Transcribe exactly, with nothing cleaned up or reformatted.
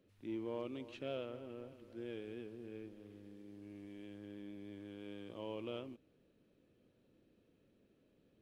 دیوانه کرده عالم.